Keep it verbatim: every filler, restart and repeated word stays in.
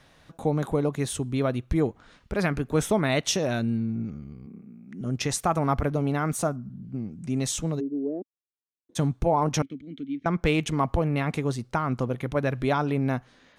come quello che subiva di più. Per esempio in questo match eh, non c'è stata una predominanza di nessuno dei due. C'è un po' a un certo punto di Ethan Page, ma poi neanche così tanto, perché poi Darby Allin